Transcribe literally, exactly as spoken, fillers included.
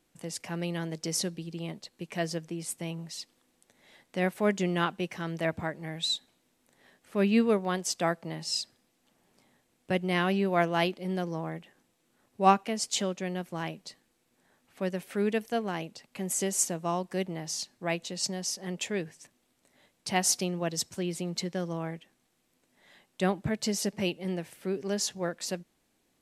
is coming on the disobedient because of these things. Therefore, do not become their partners. For you were once darkness, but now you are light in the Lord. Walk as children of light. For the fruit of the light consists of all goodness, righteousness, and truth, testing what is pleasing to the Lord. Don't participate in the fruitless works of